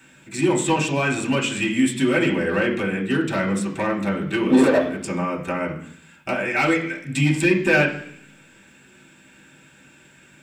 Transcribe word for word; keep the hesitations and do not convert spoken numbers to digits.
Because you don't socialize as much as you used to anyway, right? But at your time, it's the prime time to do it. Yeah. So it's an odd time. I, I mean, do you think that